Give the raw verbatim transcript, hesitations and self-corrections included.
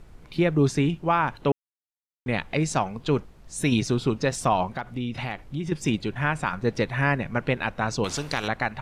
เทียบดูซิว่าตัวเนี่ยไอ้ สองจุดสี่ศูนย์ศูนย์เจ็ดสอง กับ ดี แท็ก ยี่สิบสี่จุดห้าสามเจ็ดเจ็ดห้า เนี่ยมันเป็นอัตราส่วนซึ่งกันและกัน